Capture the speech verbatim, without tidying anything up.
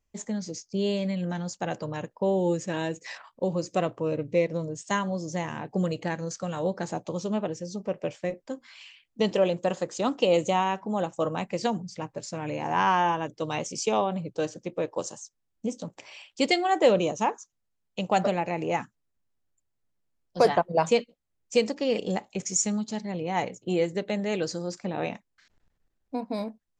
que nos sostienen, manos para tomar cosas, ojos para poder ver dónde estamos, o sea, comunicarnos con la boca, o sea, todo eso me parece súper perfecto dentro de la imperfección, que es ya como la forma de que somos, la personalidad dada, la toma de decisiones y todo ese tipo de cosas. ¿Listo? Yo tengo una teoría, ¿sabes? En cuanto a la realidad. O sea, si, siento que la, existen muchas realidades y es depende de los ojos que la vean. Uh-huh.